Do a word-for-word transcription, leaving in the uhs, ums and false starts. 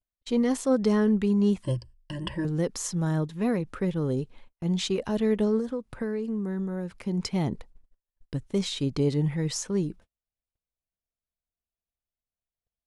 She nestled down beneath it, and her lips smiled very prettily, and she uttered a little purring murmur of content, but this she did in her sleep.